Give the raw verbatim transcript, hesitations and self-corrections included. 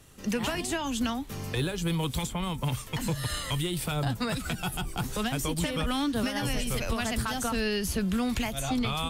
De Boy George, non? Et là, je vais me transformer en, en, en vieille femme. Bon, même Attends, si tu es blonde, mais voilà, non, mais moi j'aime bien ce, ce blond platine voilà. et ah. tout.